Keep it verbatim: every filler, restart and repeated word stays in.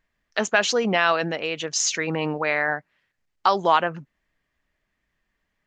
especially now in the age of streaming where a lot of